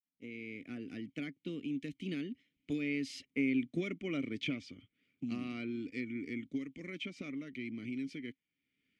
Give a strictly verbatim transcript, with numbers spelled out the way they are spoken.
eh, al, al tracto intestinal, pues el cuerpo la rechaza. Mm. Al el, el cuerpo rechazarla, que imagínense que